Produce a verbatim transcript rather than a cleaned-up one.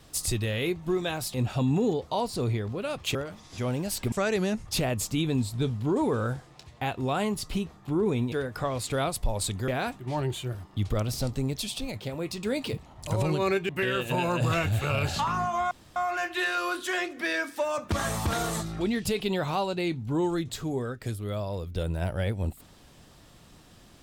Today, Brewmaster in Hamul also here. What up, Chira? Joining us. Good Friday, man. Chad Stevens, the brewer at Lions Peak Brewing. Carl Strauss, Paul Segura. Good morning, sir. You brought us something interesting. I can't wait to drink it. All I wanted to beer for breakfast. All I want to do is drink beer for breakfast. When you're taking your holiday brewery tour, because we all have done that, right? When